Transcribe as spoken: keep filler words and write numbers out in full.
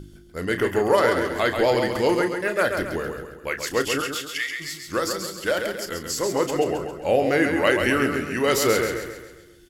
They make a variety of high-quality clothing and activewear, like sweatshirts, jeans, dresses, jackets, and so much more, all made right here in the U S A.